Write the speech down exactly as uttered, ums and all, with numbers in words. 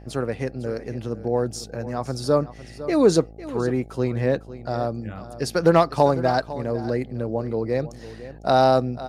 and sort of a hit in the into the boards and the offensive zone. It was a pretty clean hit. Um, they're not calling that, you know, late in a one goal game. Um,